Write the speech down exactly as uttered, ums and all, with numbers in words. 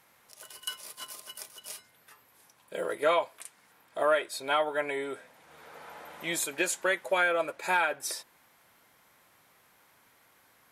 There we go. Alright, so now we're going to use some disc brake quiet on the pads.